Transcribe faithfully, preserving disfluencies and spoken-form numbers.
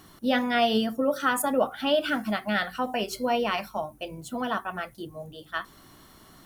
ยังไงคุณลูกค้าสะดวกให้ทางพนักงานเข้าไปช่วยย้ายของเป็นช่วงเวลาประมาณกี่โมงดีคะ